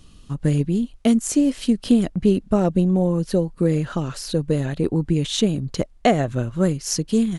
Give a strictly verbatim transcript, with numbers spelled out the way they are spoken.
baby, and see if you can't beat Bobby Moore's old gray horse so bad it will be a shame to ever race again.